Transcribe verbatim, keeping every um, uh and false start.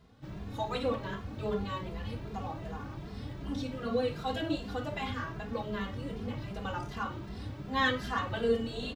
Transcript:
เขาก็โยนนะโยนงานอย่างนั้นให้กูตลอดเวลามึงคิดดูนะเว้ยเขาจะมีเขาจะไปหาแบบโรงงานที่อื่นที่ไหนใครจะมารับทำงานขายมาเรือนนี้